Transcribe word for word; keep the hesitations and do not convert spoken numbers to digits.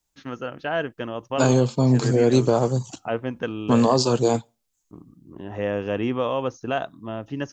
مثلا مش عارف، كانوا اطفال ايوه فاهمك، شريرين قوي. غريبة يا عبد. عارف انت ال... من ازهر يعني. هي غريبة اه، بس لا، ما في ناس